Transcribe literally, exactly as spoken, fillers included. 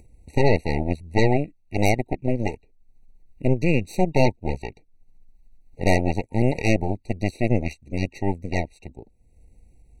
thoroughfare was very inadequately lit. Indeed, so dark was it, that I was unable to distinguish the nature of the obstacle.